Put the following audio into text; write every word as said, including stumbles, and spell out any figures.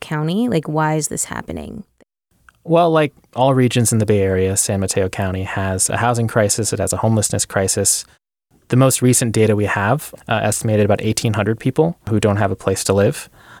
County? Like, why is this happening? Well, like all regions in the Bay Area, San Mateo County has a housing crisis. It has a homelessness crisis. The most recent data we have uh, estimated about eighteen hundred people who don't have a place to live.